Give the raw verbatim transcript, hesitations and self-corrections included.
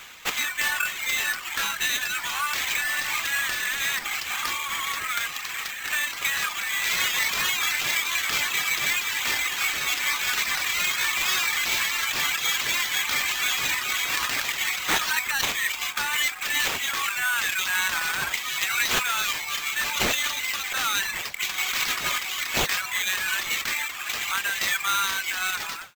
Nadie mata.